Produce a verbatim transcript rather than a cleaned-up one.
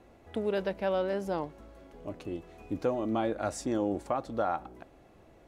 daquela lesão. Ok. Então, mas assim, o fato da